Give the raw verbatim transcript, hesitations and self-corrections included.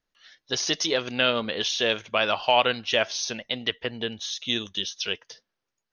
The City of Nome is served by the Horton-Jeffson Independent School District.